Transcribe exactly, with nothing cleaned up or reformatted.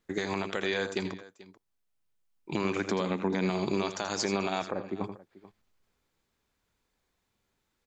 que es una pérdida de tiempo. Un ritual, porque no, no estás haciendo nada práctico.